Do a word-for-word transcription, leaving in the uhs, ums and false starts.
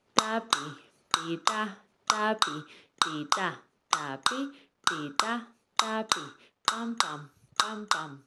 tapi, pita, tapi, pita, tapi, pita, tapi, pam pam, pam pam.